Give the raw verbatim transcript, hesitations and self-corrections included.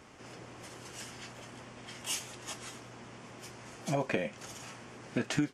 Okay, the tooth